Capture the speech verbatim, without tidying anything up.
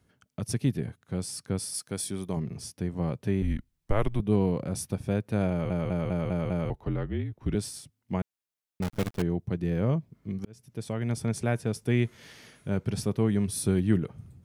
atsakyti, kas, kas, kas jūs domins. Tai va, tai perduodu estafetę kolegai, kuris man kartą jau padėjo vesti tiesioginės transliacijas, tai pristatau jums Julių.